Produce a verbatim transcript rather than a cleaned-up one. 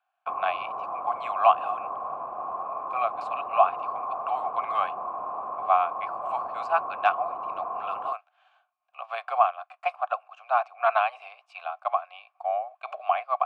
Tầm này thì cũng có nhiều loại hơn, tức là cái số lượng loại thì khoảng gấp đôi của con người, và cái khu vực khứu giác ở não ấy thì nó cũng lớn hơn. Về cơ bản là cái cách hoạt động của chúng ta thì cũng na ná như thế, chỉ là các bạn ấy có cái bộ máy của các bạn